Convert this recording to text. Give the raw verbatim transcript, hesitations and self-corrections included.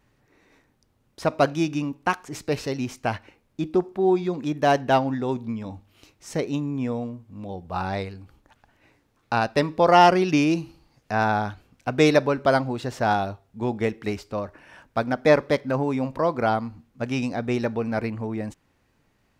sa pagiging tax specialista, ito po yung ida-download nyo sa inyong mobile. Uh, temporarily, uh, available pa lang ho siya sa Google Play Store. Pag na-perfect na ho yung program, magiging available na rin ho yan